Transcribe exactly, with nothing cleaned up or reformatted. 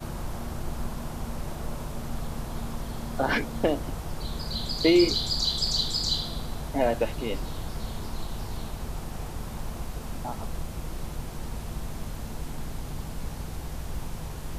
في آه، تحكين.